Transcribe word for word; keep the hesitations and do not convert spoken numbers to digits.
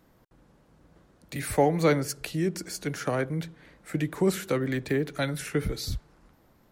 Die Form seines Kiels ist entscheidend für die Kursstabilität eines Schiffes.